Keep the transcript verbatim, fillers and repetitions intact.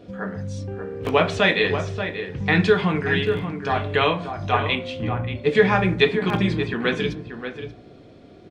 Permits. Permits. The website is, website is enter hungary dot gov dot h u. If you're having difficulties with your residence, with your residence